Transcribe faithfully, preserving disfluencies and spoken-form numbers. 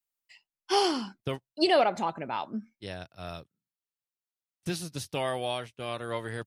the, you know what I'm talking about. Yeah. Uh, this is the Star Wars daughter over here